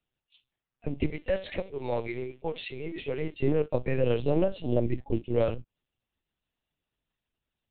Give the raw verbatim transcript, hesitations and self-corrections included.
Activitats que promoguin impulsi i visualitzin el paper de les dones en l'àmbit cultural.